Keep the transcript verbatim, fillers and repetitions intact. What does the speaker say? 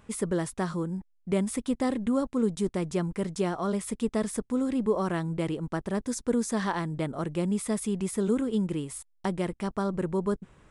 sebelas tahun, dan sekitar dua puluh juta jam kerja oleh sekitar sepuluh ribu orang dari empat ratus perusahaan dan organisasi di seluruh Inggris, agar kapal berbobot